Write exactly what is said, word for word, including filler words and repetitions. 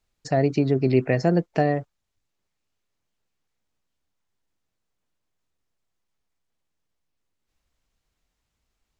सारी चीजों के लिए पैसा लगता है।